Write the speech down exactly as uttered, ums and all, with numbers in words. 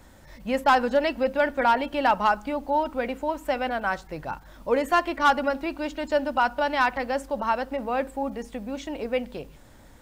ये सार्वजनिक वितरण प्रणाली के लाभार्थियों को चौबीस सात अनाज देगा। ओडिशा के खाद्य मंत्री कृष्ण चंद्र पात्रा ने आठ अगस्त को भारत में वर्ल्ड फूड डिस्ट्रीब्यूशन इवेंट के